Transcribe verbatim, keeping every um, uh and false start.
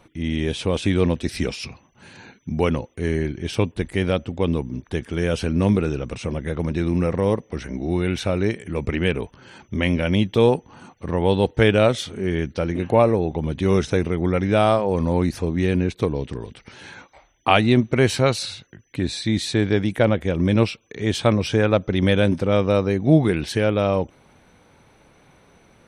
y eso ha sido noticioso. Bueno, eh, eso te queda, tú cuando tecleas el nombre de la persona que ha cometido un error, pues en Google sale lo primero, menganito robó dos peras, eh, tal y que cual, o cometió esta irregularidad, o no hizo bien esto, lo otro, lo otro. Hay empresas que sí se dedican a que al menos esa no sea la primera entrada de Google, sea la